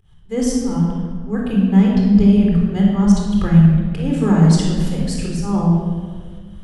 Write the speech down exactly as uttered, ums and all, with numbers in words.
This thought, working night and day in Clement Austin's brain, gave rise to a fixed resolve.